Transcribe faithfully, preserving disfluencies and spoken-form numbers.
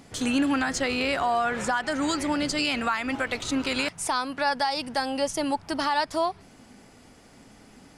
Clean होना चाहिए और ज़्यादा रूल्स होने चाहिए एनवायरनमेंट प्रोटेक्शन के लिए। सांप्रदायिक दंगे से मुक्त भारत हो।